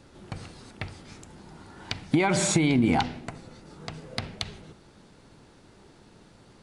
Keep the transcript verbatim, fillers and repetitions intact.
Yersinia.